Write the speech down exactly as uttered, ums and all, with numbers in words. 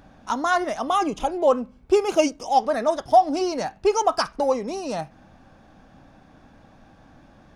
อาม่าที่ไหนอาม่าอยู่ชั้นบนพี่ไม่เคยออกไปไหนนอกจากห้องพี่เนี่ยพี่ก็มากักตัวอยู่นี่ไง